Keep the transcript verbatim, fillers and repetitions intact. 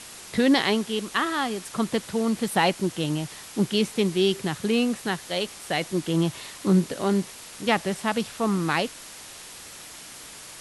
Töne eingeben, aha, jetzt kommt der Ton für Seitengänge und gehst den Weg nach links, nach rechts, Seitengänge. Und, und ja, das habe ich vom Mike